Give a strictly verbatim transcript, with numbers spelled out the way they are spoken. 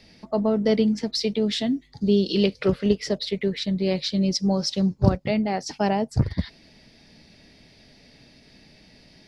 About the ring substitution, the electrophilic substitution reaction is most important as far as